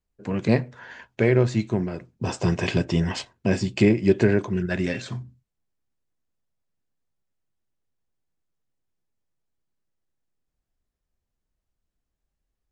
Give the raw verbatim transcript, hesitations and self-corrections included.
por qué, pero sí con ba- bastantes latinos. Así que yo te recomendaría eso.